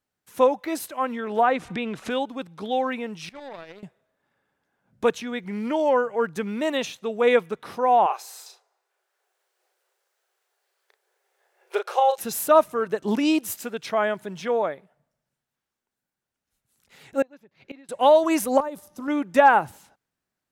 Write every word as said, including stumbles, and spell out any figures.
focused on your life being filled with glory and joy, but you ignore or diminish the way of the cross. The call to suffer that leads to the triumph and joy. Listen, it is always life through death.